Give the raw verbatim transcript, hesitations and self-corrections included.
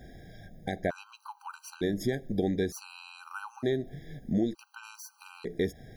académico por excelencia, donde se reúnen múltiples eh,